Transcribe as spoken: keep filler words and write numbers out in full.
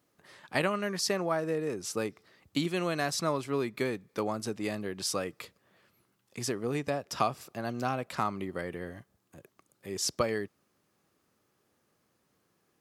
I don't understand why that is. Like, even when S N L was really good, the ones at the end are just like, is it really that tough? And I'm not a comedy writer. I aspire